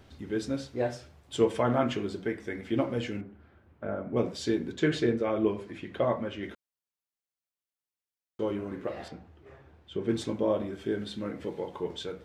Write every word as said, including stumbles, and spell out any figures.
your business. Yes. So financial is a big thing. If you're not measuring, um, well, the, saying, the two sayings I love, if you can't measure your or you're only practicing. So Vince Lombardi, the famous American football coach, said,